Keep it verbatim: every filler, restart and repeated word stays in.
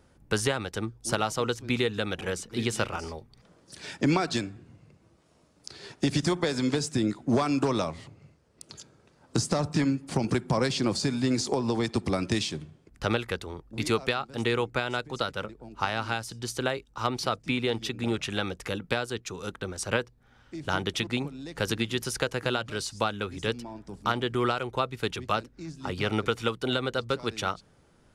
በዚህ ዓመትም ሰላሳ ሁለት ቢሊዮን ለመድረስ እየሰራን ነው Imagine if Ethiopia is investing one dollar starting from preparation of seedlings all the way to plantation ተመልከቱ ኢትዮጵያ እንደ አውሮፓውያን አቆጣጠር twenty twenty-six ላይ fifty ቢሊዮን ችግኞችን ለመትከል በያዘችው እቅድ መሰረት ለአንድ ችግኝ ከዝግጅት እስከ ተከላ ድረስ ባለው ሂደት አንድ ዶላር እንኳን ቢፈጅባት አየር ንብረት ለውጥን ለመጠበቅ ብቻ